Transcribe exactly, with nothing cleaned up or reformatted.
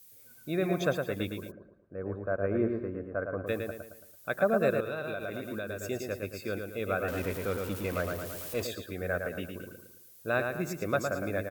Y ve muchas películas. Le gusta reírse y estar contenta. Acaba de rodar la película de ciencia ficción Eva del director Quique Mañas. Es su primera película. La actriz que más admira